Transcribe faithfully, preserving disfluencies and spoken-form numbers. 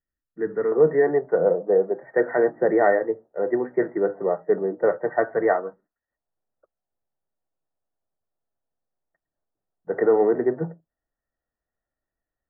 للدرجات دي يعني انت ب- بتحتاج حاجات سريعة يعني؟ انا دي مشكلتي بس مع الفيلم، انت محتاج حاجات سريعة بس. ده كده ممل جدا.